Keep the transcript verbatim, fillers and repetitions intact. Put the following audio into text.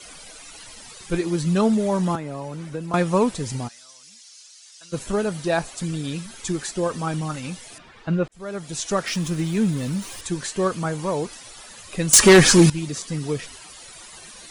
But it was no more my own than my vote is my own, and the threat of death to me to extort my money, and the threat of destruction to the Union to extort my vote, can scarcely be distinguished